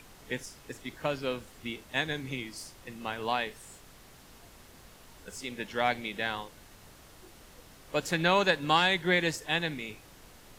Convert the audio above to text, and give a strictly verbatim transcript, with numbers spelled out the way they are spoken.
It's, it's because of the enemies in my life that seem to drag me down. But to know that my greatest enemy